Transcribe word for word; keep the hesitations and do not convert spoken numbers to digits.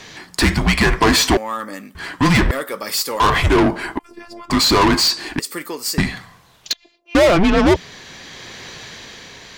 take the weekend by storm and really America by storm. You know, so it's it's pretty cool to see. Yeah, I mean, I love